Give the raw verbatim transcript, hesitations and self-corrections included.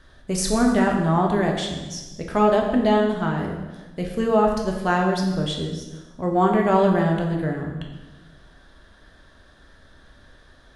They swarmed out in all directions. They crawled up and down the hive. They flew off to the flowers and bushes, or wandered all around on the ground.